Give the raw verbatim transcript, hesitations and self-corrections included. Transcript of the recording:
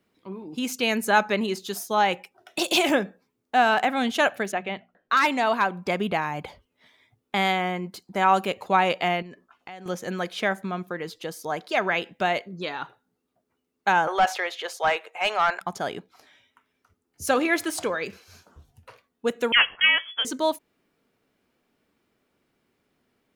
Ooh. He stands up and he's just like, uh, everyone shut up for a second. I know how Debbie died. And they all get quiet and, and listen. And like Sheriff Mumford is just like, yeah, right. But yeah, uh, Lester is just like, hang on, I'll tell you. So here's the story. With the visible